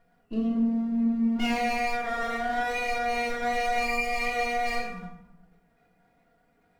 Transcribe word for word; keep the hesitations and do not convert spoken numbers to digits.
إنا